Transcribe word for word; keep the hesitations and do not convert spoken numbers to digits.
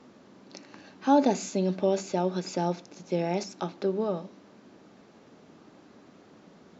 How does Singapore sell herself to the rest of the world?